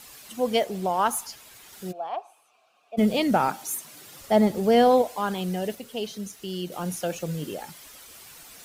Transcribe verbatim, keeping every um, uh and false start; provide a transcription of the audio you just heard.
will get lost less in an inbox than it will on a notifications feed on social media.